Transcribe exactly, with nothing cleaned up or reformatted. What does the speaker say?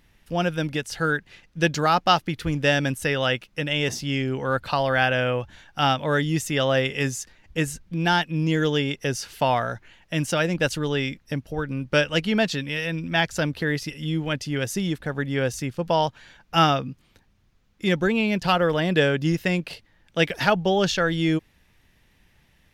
if one of them gets hurt, the drop off between them and say like an A S U or a Colorado um, or a U C L A is is not nearly as far. And so I think that's really important. But like you mentioned, and Max, I'm curious, you went to U S C, you've covered U S C football. Um, you know, bringing in Todd Orlando, do you think, like, how bullish are you